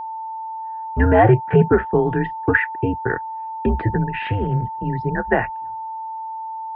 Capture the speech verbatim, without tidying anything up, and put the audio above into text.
Pneumatic paper folders push paper into the machine using a vacuum.